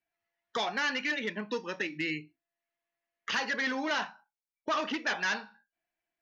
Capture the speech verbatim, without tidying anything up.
ก่อนหน้านี้ก็เห็นทำตัวปกติดีใครจะไปรู้ล่ะว่าเขาคิดแบบนั้น